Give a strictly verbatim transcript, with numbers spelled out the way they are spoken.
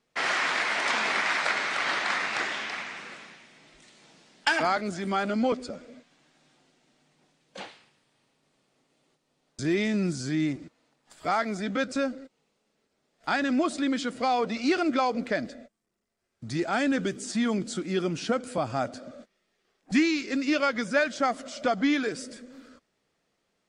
Fragen Sie meine Mutter. Sehen Sie, fragen Sie bitte eine muslimische Frau, die ihren Glauben kennt, die eine Beziehung zu ihrem Schöpfer hat, die in ihrer Gesellschaft stabil ist